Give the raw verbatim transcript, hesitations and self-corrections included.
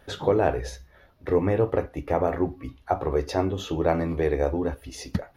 Escolares, Romero practicaba rugby, aprovechando su gran envergadura física.